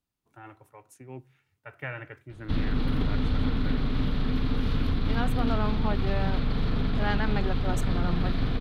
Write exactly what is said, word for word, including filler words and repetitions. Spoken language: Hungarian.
állnak a frakciók, tehát kell neked küzdeni ilyen Én azt gondolom, hogy talán nem meglepő, azt gondolom, hogy